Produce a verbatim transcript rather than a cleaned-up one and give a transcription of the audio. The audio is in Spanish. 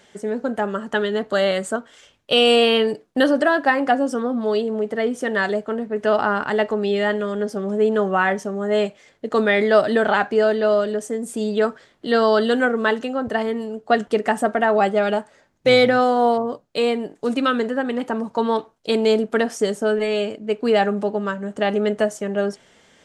Si me contás más también después de eso. Eh, nosotros acá en casa somos muy, muy tradicionales con respecto a, a la comida, no, no somos de innovar, somos de, de comer lo, lo rápido, lo, lo sencillo, lo, lo normal que encontrás en cualquier casa paraguaya, ¿verdad? Ujú. Pero en, últimamente también estamos como en el proceso de, de cuidar un poco más nuestra alimentación,